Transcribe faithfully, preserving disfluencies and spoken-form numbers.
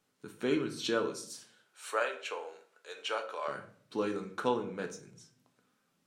The famous cellists Frank Chong and Jacques played on calling medicines.